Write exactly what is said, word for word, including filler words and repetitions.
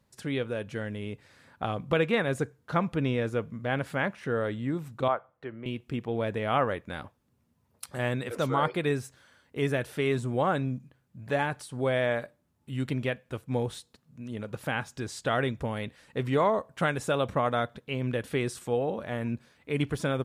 three of that journey. Uh, but again, as a company, as a manufacturer, you've got to meet people where they are right now. And if that's the market right. is is at phase one, that's where you can get the most, you know, the fastest starting point. If you're trying to sell a product aimed at phase four and eighty percent of the